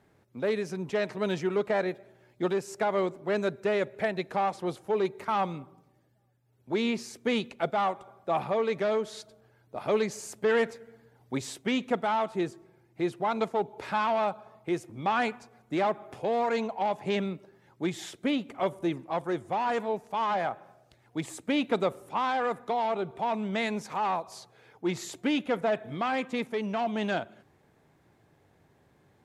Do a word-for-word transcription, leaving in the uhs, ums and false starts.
Ladies and gentlemen, as you look at it, you'll discover when the day of Pentecost was fully come, we speak about the Holy Ghost, the Holy Spirit. We speak about his, his wonderful power, his might, the outpouring of him. We speak of the of revival fire. We speak of the fire of God upon men's hearts. We speak of that mighty phenomena